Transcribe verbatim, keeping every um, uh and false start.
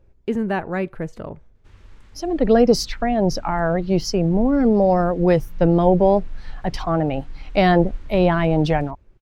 Isn't that right, Crystal? Some of the latest trends are you see more and more with the mobile autonomy and A I in general.